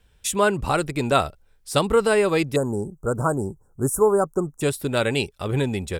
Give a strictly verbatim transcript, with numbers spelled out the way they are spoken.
ఆయుష్మాన్ భారత్ కింద సంప్రదాయ వైద్యాన్ని ప్రధాని విశ్వవ్యాప్తం చేస్తున్నారని అభినందించారు.